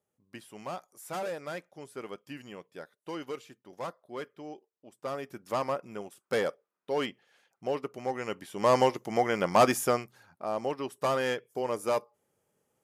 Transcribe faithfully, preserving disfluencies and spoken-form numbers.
Бисума Саре е най-консервативният от тях. Той върши това, което останалите двама не успеят. Той може да помогне на Бисума, може да помогне на Мадисън, а може да остане по-назад